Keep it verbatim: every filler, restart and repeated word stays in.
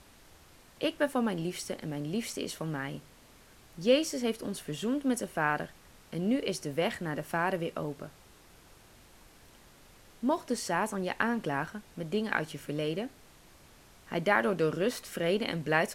Ik ben van mijn liefste en mijn liefste is van mij. Jezus heeft ons verzoend met de Vader en nu is de weg naar de Vader weer open. Mocht de Satan je aanklagen met dingen uit je verleden, hij daardoor de rust, vrede en blijdschap